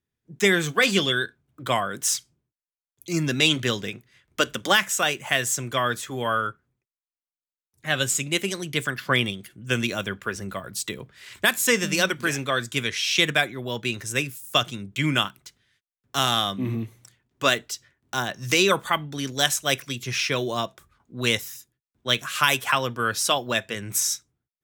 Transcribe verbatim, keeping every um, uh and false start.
there's regular guards in the main building, but the black site has some guards who are have a significantly different training than the other prison guards do. Not to say that the other prison yeah. guards give a shit about your well-being, because they fucking do not. Um, mm-hmm. But uh, they are probably less likely to show up with like high caliber assault weapons